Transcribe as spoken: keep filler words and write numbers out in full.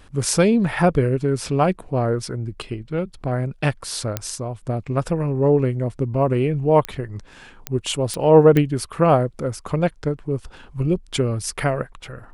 The same habit is likewise indicated by an excess of that lateral rolling of the body in walking, which was already described as connected with voluptuous character.